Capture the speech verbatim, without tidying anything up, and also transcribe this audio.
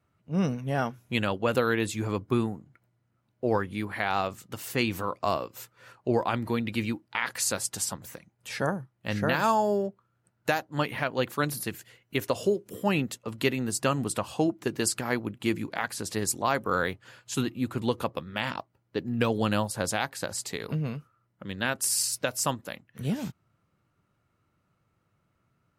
Mm, yeah. You know, whether it is you have a boon or you have the favor of, or I'm going to give you access to something. Sure. And sure. now that might have, like, for instance, if if the whole point of getting this done was to hope that this guy would give you access to his library so that you could look up a map that no one else has access to. Mm-hmm. I mean, that's that's something. Yeah.